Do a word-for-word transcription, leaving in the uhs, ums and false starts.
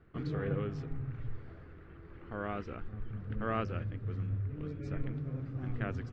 I'm sorry, that was Haraza. Haraza, I think, was in was in second, and Kazakhstan.